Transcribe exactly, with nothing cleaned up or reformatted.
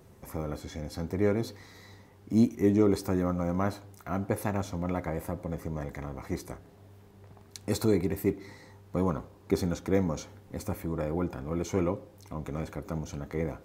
de las sesiones anteriores, y ello le está llevando además a empezar a asomar la cabeza por encima del canal bajista. ¿Esto qué quiere decir? Pues bueno, que si nos creemos esta figura de vuelta en doble suelo, aunque no descartamos una caída